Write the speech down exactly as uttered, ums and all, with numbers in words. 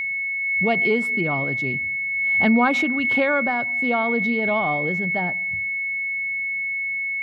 What is theology? And why should we care about theology at all? Isn't that